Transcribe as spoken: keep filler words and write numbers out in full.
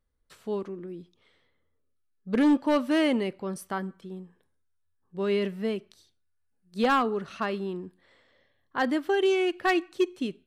forului. Brâncovene, Constantin, boier vechi, gheaur hain, adevăr e că ai chitit